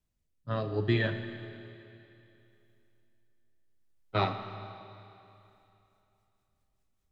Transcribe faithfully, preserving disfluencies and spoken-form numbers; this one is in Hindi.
हाँ वो भी है। हाँ